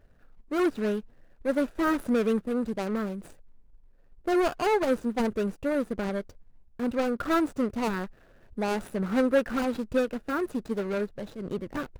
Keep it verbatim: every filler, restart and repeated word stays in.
Rosary was a fascinating thing to their minds. They were always inventing stories about it, and were in constant terror lest some hungry car should take a fancy to the rose bush and eat it up.